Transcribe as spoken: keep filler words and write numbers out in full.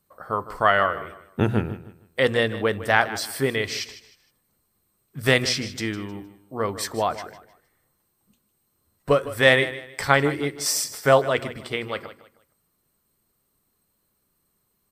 her priority. Mm-hmm. And then when that was finished, then she'd do Rogue Squadron. But then it kind of it felt like it became like a